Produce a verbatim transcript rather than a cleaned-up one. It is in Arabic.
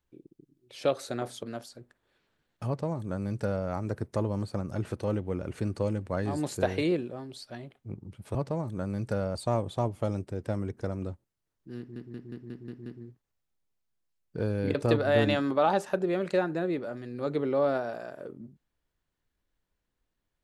الشخص نفسه بنفسك. اه طبعا، لان انت عندك الطلبة مثلا ألف طالب ولا ألفين طالب اه وعايز ت... مستحيل، اه مستحيل. فاه طبعا، لان انت صعب صعب فعلا ت- تعمل الكلام ده. م- م- م- م- م- م- آه هي بتبقى طب يعني ال... لما بلاحظ حد بيعمل كده عندنا بيبقى من واجب اللي هو